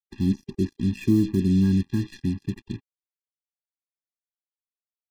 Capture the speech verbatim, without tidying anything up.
transport and surety in the manufacturing sector.